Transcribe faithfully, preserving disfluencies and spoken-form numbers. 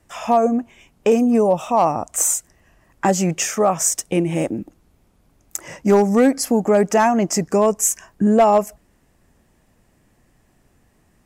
home in your hearts as you trust in him. Your roots will grow down into God's love